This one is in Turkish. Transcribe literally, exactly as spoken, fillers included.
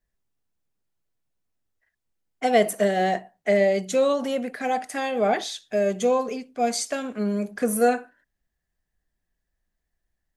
Evet, e, e, Joel diye bir karakter var. E, Joel ilk başta m, kızı